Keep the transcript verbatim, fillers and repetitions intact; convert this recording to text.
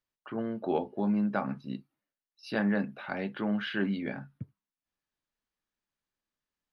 中国国民党籍，现任台中市议员。